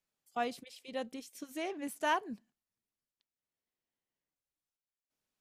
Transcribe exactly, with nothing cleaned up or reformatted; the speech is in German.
Freue ich mich wieder, dich zu sehen. Bis dann.